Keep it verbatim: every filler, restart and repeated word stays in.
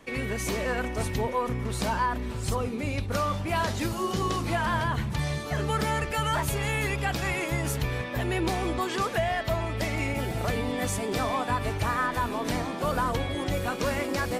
Desiertos por cruzar, soy mi propia lluvia. Y al borrar cada cicatriz de mi mundo yo me volví reina y señora de cada momento, la única dueña de